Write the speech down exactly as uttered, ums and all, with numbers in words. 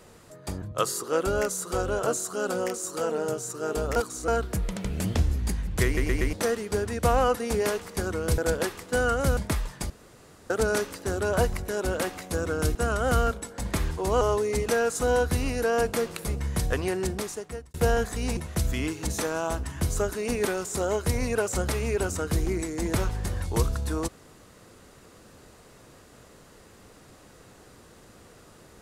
أصغر أصغر أصغر أصغر أصغر أصغر كي يقترب ببعضي أكثر أكثر أكثر أكثر أكثر أكثر وويلة صغيرة تكفي أن يلمس كتف أخي فيه ساعة صغيرة صغيرة صغيرة صغيرة وقت